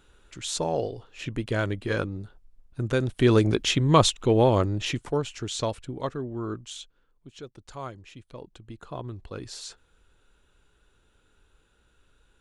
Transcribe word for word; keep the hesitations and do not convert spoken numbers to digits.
After Saul, she began again, and then feeling that she must go on, she forced herself to utter words which at the time she felt to be commonplace.